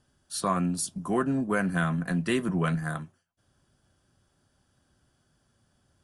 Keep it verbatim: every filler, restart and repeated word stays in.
sons Gordon Wenham and David Wenham